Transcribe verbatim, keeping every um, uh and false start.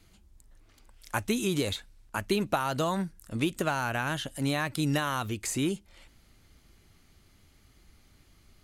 A ty ideš a tým pádom vytváraš nejaký návyk si,